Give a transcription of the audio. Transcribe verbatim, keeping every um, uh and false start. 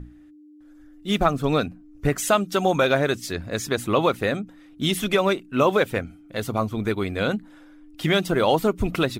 이 방송은 백삼 점 오 메가헤르츠 에스비에스 러브 에프엠, 이수경의 러브 에프엠에서 방송되고 있는 김현철의 어설픈 클래식